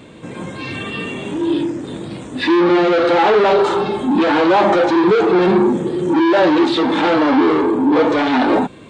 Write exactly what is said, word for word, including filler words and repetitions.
فيما يتعلق بعلاقة المؤمن بالله سبحانه وتعالى.